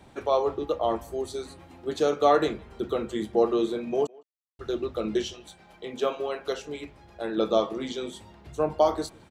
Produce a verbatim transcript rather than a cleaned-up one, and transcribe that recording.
power to the armed forces which are guarding the country's borders in most comfortable conditions in Jammu and Kashmir and Ladakh regions from Pakistan.